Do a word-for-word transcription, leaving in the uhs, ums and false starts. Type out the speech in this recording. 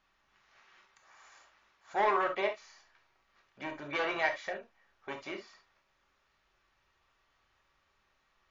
four rotates due to gearing action, which is